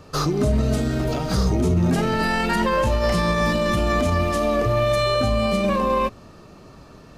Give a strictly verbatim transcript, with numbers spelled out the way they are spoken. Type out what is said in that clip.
Groene ach groene.